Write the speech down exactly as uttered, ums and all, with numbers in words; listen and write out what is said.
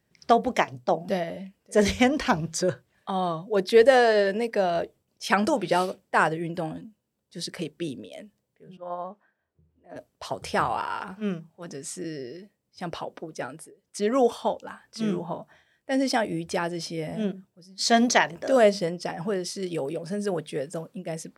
都不敢动，对，整天躺着。哦，我觉得那个强度比较大的运动就是可以避免，比如说、呃、跑跳啊，嗯，或者是像跑步这样子，植入后啦，植入后、嗯、但是像瑜伽这些，嗯，伸展的，对，伸展或者是游泳，甚至我觉得这种应该是